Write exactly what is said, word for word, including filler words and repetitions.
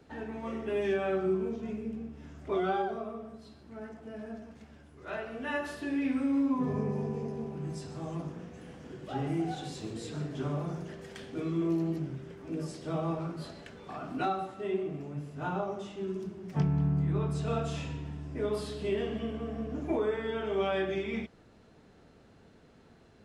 And one day I will be where I was, right there, right next to you. And it's hard, the days just seem so dark. The moon and the stars are nothing without you. Your touch, your skin, where do I be?